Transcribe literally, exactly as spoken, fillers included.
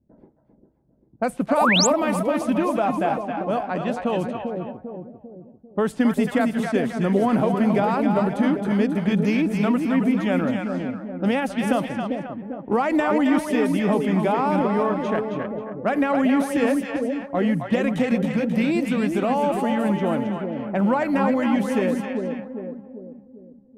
That's the problem. What am I supposed to do about that? Well, I just told you. First Timothy chapter six. Number one, hope in God. Number two, commit to good deeds. Number three, be generous. Let me ask you something. Right now where you sit, do you hope in God or your check check? Right now where you sit, are you dedicated to good deeds or is it all for your enjoyment? And right now where you sit,